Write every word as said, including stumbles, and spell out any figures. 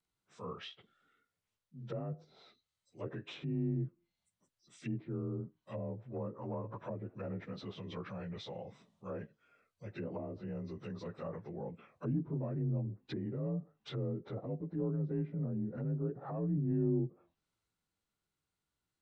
first. That's like a key feature of what a lot of the project management systems are trying to solve, right? Like the Atlassians and things like that of the world. Are you providing them data to, to help with the organization? Are you integrate? How do you